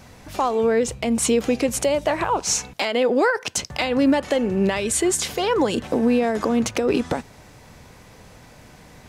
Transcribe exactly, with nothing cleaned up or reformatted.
followers and see if we could stay at their house. And it worked! And we met the nicest family. We are going to go eat breakfast.